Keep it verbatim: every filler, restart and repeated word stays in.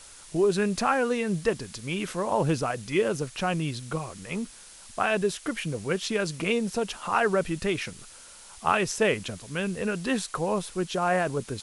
who was entirely indebted to me for all his ideas of Chinese gardening, by a description of which he has gained such high reputation. I say, gentlemen, in a discourse which I had with this